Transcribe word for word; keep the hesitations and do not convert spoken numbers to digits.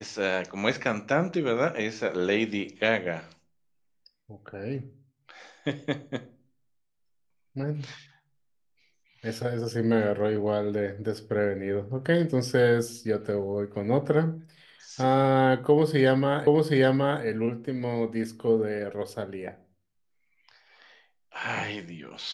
Es, ah, como es cantante, ¿verdad? Es ah, Lady Gaga. Ok. Bueno, esa, esa sí me agarró igual de desprevenido. Ok, entonces yo te voy con otra. Sí. Ah, ¿cómo se llama, cómo se llama el último disco de Rosalía? Ay, Dios.